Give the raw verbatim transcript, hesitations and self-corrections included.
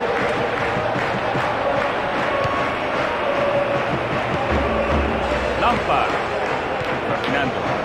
ランパード、ファーディナンド。